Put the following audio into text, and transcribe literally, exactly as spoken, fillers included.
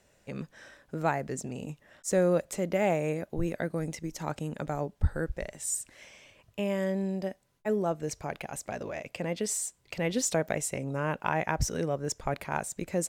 vibe as me. So today we are going to be talking about purpose. And I love this podcast, by the way. Can I just can I just start by saying that I absolutely love this podcast because